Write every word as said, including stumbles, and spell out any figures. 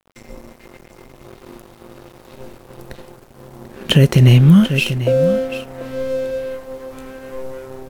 Retenemos, retenemos